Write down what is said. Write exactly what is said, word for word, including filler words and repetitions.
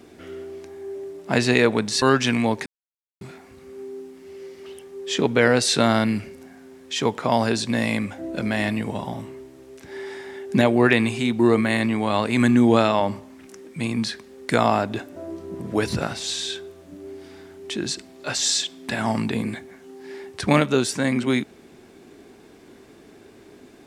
Isaiah would say, virgin will conceive. She'll bear a son. She'll call his name Emmanuel. And that word in Hebrew, Emmanuel, Emmanuel, means God with us, which is astounding. It's one of those things we